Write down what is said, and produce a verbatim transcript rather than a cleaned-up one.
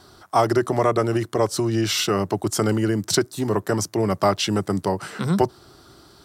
a kde Komora daňových poradců již, pokud se nemýlím, třetím rokem spolu natáčíme tento mm-hmm. pod